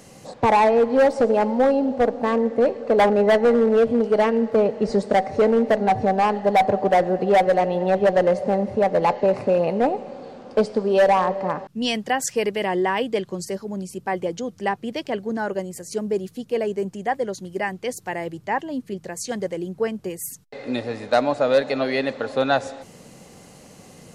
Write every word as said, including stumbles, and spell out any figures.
Para ello sería muy importante que la Unidad de Niñez Migrante y Sustracción Internacional de la Procuraduría de la Niñez y Adolescencia de la P G N estuviera acá. Mientras, Herbert Alay, del Consejo Municipal de Ayutla, pide que alguna organización verifique la identidad de los migrantes para evitar la infiltración de delincuentes. Necesitamos saber que no vienen personas